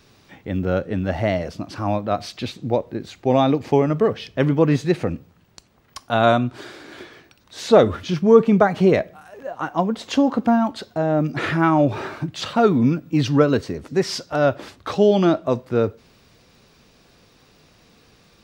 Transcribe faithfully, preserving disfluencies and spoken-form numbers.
in the in the hairs. That's how. That's just what it's what I look for in a brush. Everybody's different. Um, so, just working back here, I, I want to talk about um, how tone is relative. This uh, corner of the